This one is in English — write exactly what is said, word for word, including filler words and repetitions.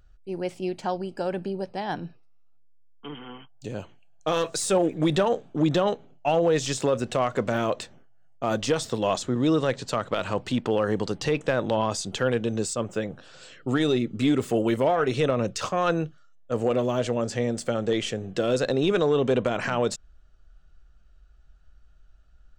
be with you till we go to be with them. Mm-hmm. Yeah. Um, so we don't we don't always just love to talk about uh, just the loss. We really like to talk about how people are able to take that loss and turn it into something really beautiful. We've already hit on a ton of what Elijah Wan's Hands Foundation does, and even a little bit about how it's